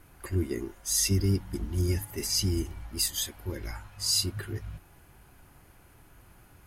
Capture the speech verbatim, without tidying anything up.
Incluyen City Beneath the Sea y su secuela, Secret.